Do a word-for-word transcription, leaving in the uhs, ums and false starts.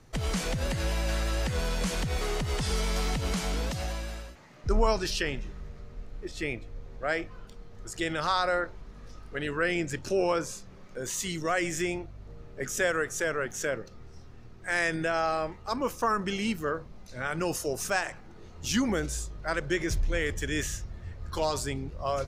The world is changing. It's changing, right? It's getting hotter. When it rains, it pours. The sea rising, et cetera, et cetera, et cetera. And um, I'm a firm believer, and I know for a fact, humans are the biggest player to this, causing uh,